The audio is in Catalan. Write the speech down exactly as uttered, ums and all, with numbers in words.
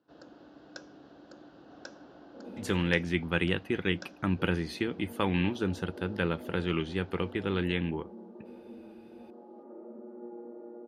Utilitza un lèxic variat i ric, amb precisió i fa un ús encertat de la fraseologia pròpia de la llengua.